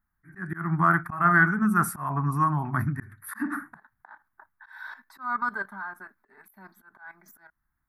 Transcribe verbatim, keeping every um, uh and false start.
Bir de diyorum bari para verdiniz de sağlığınızdan olmayın dedim. Çorba da taze e, sebzeden güzel